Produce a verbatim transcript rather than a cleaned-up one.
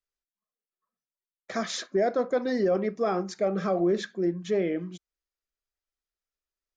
Casgliad o ganeuon i blant gan Hawys Glyn James.